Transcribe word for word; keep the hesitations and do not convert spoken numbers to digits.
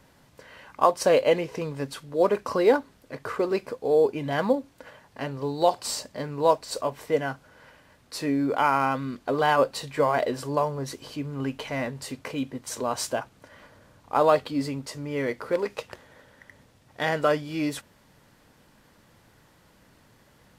I'd say anything that's water clear, acrylic or enamel, and lots and lots of thinner to um, allow it to dry as long as it humanly can to keep its luster. I like using Tamiya acrylic, and I use